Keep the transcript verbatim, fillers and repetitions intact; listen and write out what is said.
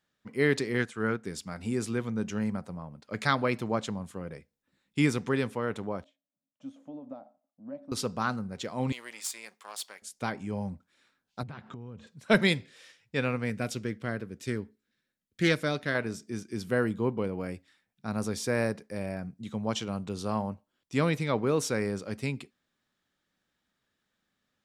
ear to ear throughout this, man. He is living the dream at the moment. I can't wait to watch him on Friday. He is a brilliant fighter to watch. Just full of that reckless abandon that you only really see in prospects that young and that good. I mean, you know what I mean? That's a big part of it too. P F L card is is is very good, by the way. And as I said, um, you can watch it on DAZN. The only thing I will say is I think